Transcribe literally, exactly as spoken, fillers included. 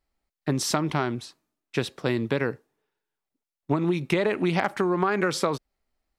and sometimes just plain bitter. When we get it, we have to remind ourselves